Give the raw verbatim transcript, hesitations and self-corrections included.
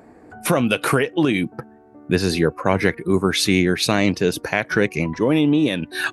From the Crit Loop, this is your project overseer scientist, Patrick, and joining me in